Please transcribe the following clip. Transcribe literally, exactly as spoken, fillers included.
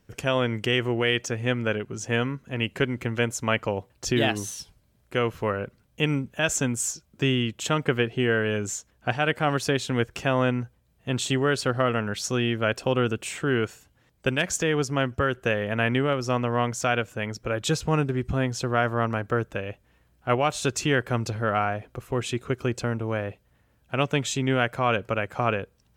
Kellen gave away to him that it was him, and he couldn't convince Michael to yes. go for it. In essence, the chunk of it here is, I had a conversation with Kellen, and she wears her heart on her sleeve. I told her the truth. The next day was my birthday, and I knew I was on the wrong side of things, but I just wanted to be playing Survivor on my birthday. I watched a tear come to her eye before she quickly turned away. I don't think she knew I caught it, but I caught it.